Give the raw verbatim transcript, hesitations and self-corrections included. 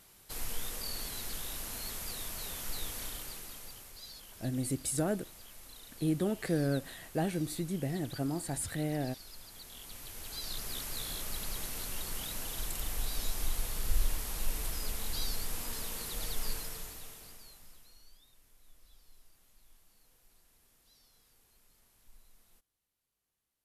euh, mes épisodes. Et donc euh, là, je me suis dit, ben vraiment, ça serait... Euh,